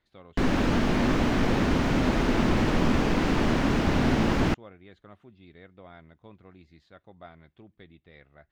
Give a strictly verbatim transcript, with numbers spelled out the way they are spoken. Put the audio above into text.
Riescono a fuggire Erdogan contro l'ISIS a Kobane, truppe di terra.